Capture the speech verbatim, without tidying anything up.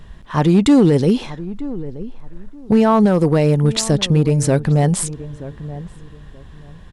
How do you do, Lily? How do you do, Lily? We all know the way in which such meetings are commenced.